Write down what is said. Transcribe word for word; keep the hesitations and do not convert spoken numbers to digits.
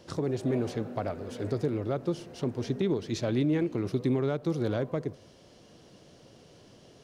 Jóvenes menos parados. Entonces los datos son positivos y se alinean con los últimos datos de la E P A. Que